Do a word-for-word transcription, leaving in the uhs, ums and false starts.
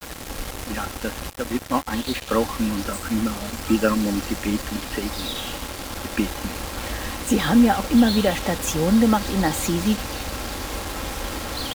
Ja, da, da wird man angesprochen und auch immer wiederum um Gebet und Segen gebeten. Sie haben ja auch immer wieder Stationen gemacht in Assisi.